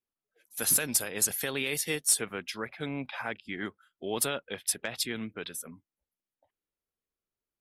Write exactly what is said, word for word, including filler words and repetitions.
The center is affiliated to the Drikung Kagyu order of Tibetan Buddhism.